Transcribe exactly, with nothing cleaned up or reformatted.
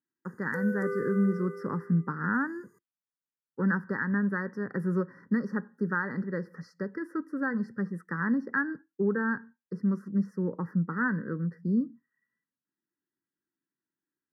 auf der einen Seite irgendwie so zu offenbaren und auf der anderen Seite, also so, ne, ich habe die Wahl, entweder ich verstecke es sozusagen, ich spreche es gar nicht an, oder ich muss mich so offenbaren irgendwie.